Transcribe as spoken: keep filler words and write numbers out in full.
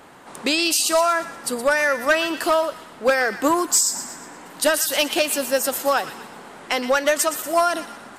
Be sure to wear a raincoat, wear boots, just in case if there's a flood. And when there's a flood,